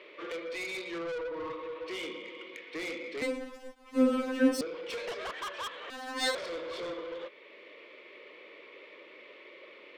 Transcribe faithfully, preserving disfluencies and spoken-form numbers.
Dean, you're over. Dean. Dean. Dean. So, so